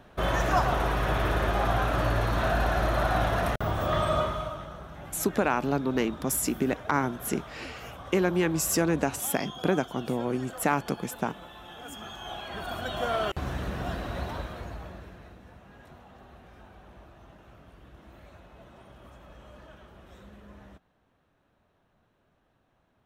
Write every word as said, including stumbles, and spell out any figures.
Superarla non è impossibile, anzi, è la mia missione da sempre, da quando ho iniziato questa